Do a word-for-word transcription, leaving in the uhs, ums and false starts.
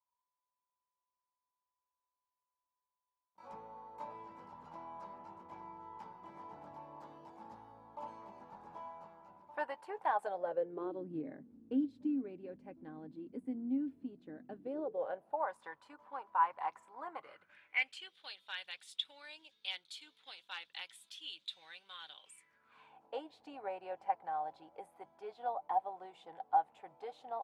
For the two thousand eleven model year, H D radio technology is a new feature available on Forester two point five X Limited and two point five X Touring and two point five X T Touring models. H D radio technology is the digital evolution of traditional